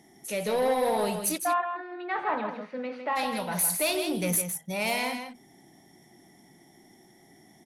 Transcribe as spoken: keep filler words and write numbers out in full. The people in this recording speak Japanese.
けど、一番皆さんにお勧めしたいのがスペインですね。